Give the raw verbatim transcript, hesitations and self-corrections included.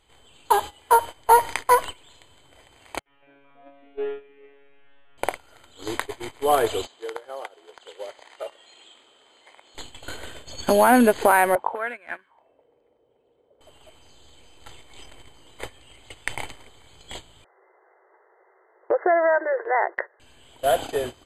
If he flies, he'll scare the hell out of you, so watch out. I want him to fly. I'm recording him. What's right around his neck? That's his